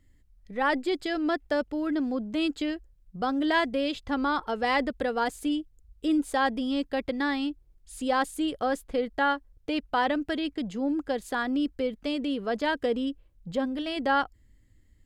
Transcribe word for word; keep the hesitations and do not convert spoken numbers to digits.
राज्य च म्हत्तवपूर्ण मुद्दें च बंगलादेश थमां अवैध प्रवासी, हिंसा दियें घटनाएं, सियासी अस्थिरता ते पारंपरिक झूम करसानी पिरतें दी वजह करी जंगलें दा